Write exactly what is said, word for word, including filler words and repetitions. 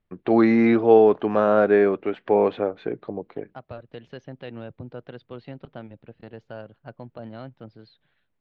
tu hijo, o tu madre, o tu esposa, ¿sí? Como que, Aparte, el sesenta y nueve punto tres por ciento también prefiere estar acompañado, entonces